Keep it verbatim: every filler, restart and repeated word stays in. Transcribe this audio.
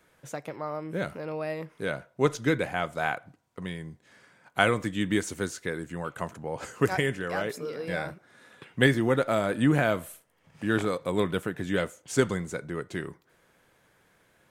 a second mom yeah. in a way. Yeah. Well, it's good to have that. I mean, I don't think you'd be as sophisticated if you weren't comfortable with uh, Andrea, right? Absolutely, yeah. yeah. Maisie, what uh, you have yours a, a little different because you have siblings that do it too.